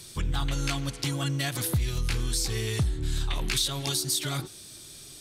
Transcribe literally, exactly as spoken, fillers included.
When I'm alone with you, I never feel lucid. I wish I wasn't struck